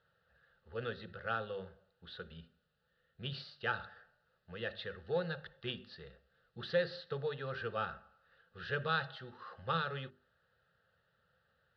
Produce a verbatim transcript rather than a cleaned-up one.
Воно зібрало у собі. Мій стяг, моя червона птице, усе з тобою ожива, вже бачу хмарою